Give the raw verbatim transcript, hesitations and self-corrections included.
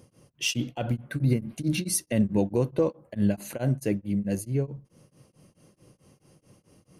Ŝi abiturientiĝis en Bogoto en la franca gimnazio.